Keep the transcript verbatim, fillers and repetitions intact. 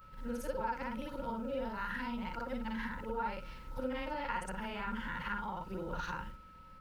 รู้สึกว่าการที่คุณโอ๊ตมีเวลาให้เนี่ยก็เป็นปัญหาด้วยคุณแม่ก็เลยอาจจะพยายามหาทางออกอยู่อะค่ะ